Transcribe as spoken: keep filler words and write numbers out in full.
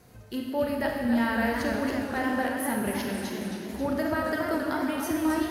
ഇപ്പോൾ ഇത് ഞായറാഴ്ച കൂടി പരമ്പര സംപ്രേഷണം ചെയ്യും. കൂടുതൽ വാർത്തകൾക്കും അപ്ഡേറ്റ്സിനുമായി